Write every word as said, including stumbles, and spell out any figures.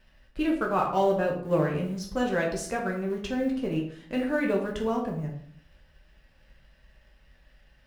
Peter forgot all about Glory in his pleasure at discovering the returned Kitty and hurried over to welcome him.